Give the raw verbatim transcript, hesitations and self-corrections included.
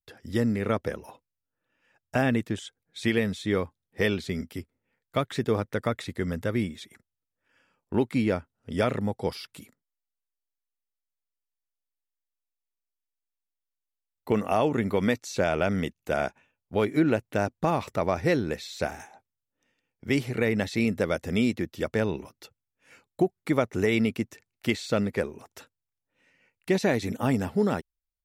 Jenni Rapelo. Äänitys Silensio, Helsinki, kaksituhattakaksikymmentäviisi. Lukija Jarmo Koski. Kun aurinko metsää lämmittää, voi yllättää paahtava hellesää. Vihreinä siintävät niityt ja pellot. Kukkivat leinikit, kissan kellot. Kesäisin aina hunaja